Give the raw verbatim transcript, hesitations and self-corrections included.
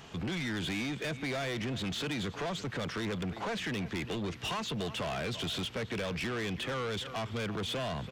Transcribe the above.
With New Year's Eve, F B I agents in cities across the country have been questioning people with possible ties to suspected Algerian terrorist Ahmed Rassam.